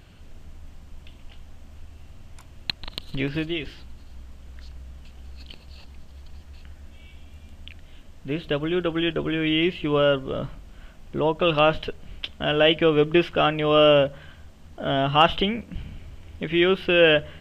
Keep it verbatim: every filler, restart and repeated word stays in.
You see this? This w w w is your uh, local host, uh, like your web disk on your uh, hosting. If you use uh,